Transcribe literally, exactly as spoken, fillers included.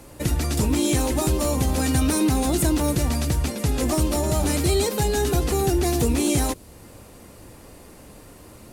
Tumia ubongo wana mama wauza mboga. Ubongo madili pala makunda. Tumia